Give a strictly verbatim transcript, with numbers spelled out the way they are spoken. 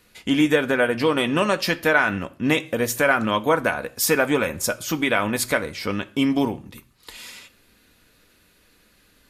I leader della regione non accetteranno né resteranno a guardare se la violenza subirà un'escalation in Burundi.